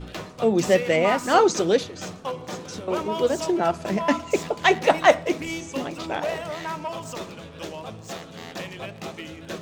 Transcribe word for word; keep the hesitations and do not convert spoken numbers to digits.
Oh, was that bad? No, it was delicious. So, well, that's enough. Oh my God, my child.